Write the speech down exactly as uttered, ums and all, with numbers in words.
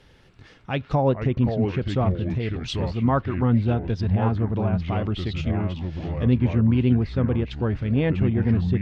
I call it I taking call some it chips taking off the table, because the market runs up as it has over the last five or six years. I think as you're meeting with somebody at Square Financial, you're going to sit